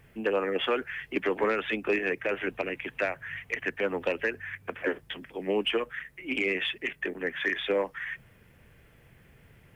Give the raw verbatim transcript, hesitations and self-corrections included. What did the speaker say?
de Coronel y proponer cinco días de cárcel para el que está este, esperando un cartel, me parece un poco mucho y es este un exceso